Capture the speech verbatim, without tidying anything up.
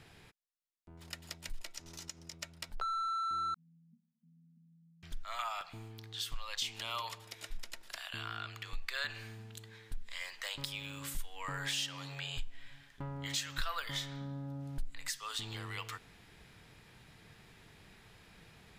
Uh, just want to let you know that uh, I'm doing good, and thank you for showing me your true colors and exposing your real per-